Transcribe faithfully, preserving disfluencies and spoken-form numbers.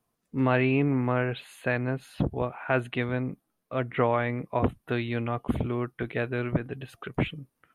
Marine Mersennus has given a drawing of the eunuch flute together with a description.